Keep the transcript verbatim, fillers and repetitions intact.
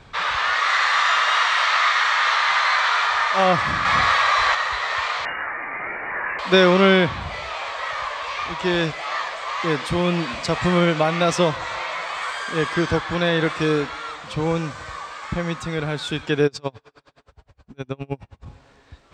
아, 네, 오늘 이렇게 예, 좋은 작품을 만나서 예, 그 덕분에 이렇게 좋은 팬미팅을 할 수 있게 돼서 네, 너무